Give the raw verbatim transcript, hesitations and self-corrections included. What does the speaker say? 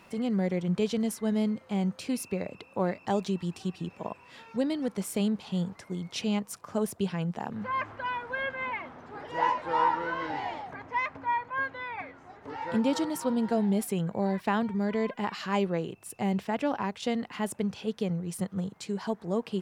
and murdered Indigenous women, and Two-Spirit, or L G B T people. Women with the same paint lead chants close behind them. Protect our women! Protect our women! Protect our mothers! Protect Indigenous women go missing or are found murdered at high rates, and federal action has been taken recently to help locate